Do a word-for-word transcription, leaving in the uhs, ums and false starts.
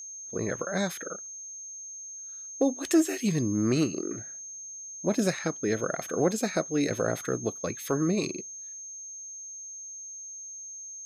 happily ever after. Well, what does that even mean? What is a happily ever after? What does a happily ever after look like for me?